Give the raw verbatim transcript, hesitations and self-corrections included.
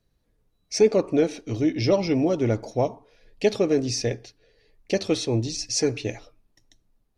cinquante-neuf rue Georges Moy de la Croix, quatre-vingt-dix-sept, quatre cent dix Saint-Pierre